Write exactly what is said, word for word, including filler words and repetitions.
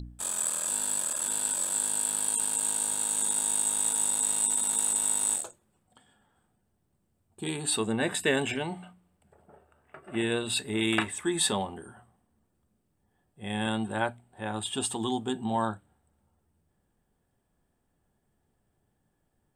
Okay, so the next engine is a three-cylinder, and that has just a little bit more